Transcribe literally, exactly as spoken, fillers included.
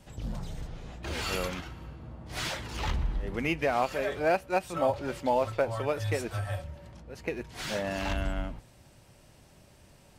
Um, okay, we need the alpha. That's that's the, mo the smallest bit. So let's get the let's get the. Uh,